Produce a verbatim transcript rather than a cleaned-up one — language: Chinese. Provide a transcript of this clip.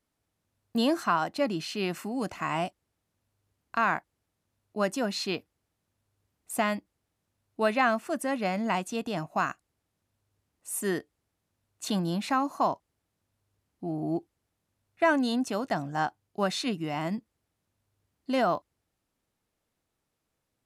您好，这里是服务台。二，我就是。三，我让负责人来接电话。四，请您稍后。五，让您久等了，我是袁。六。